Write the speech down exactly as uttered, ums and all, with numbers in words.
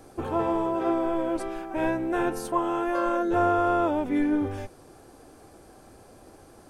colors, and that's why I love you.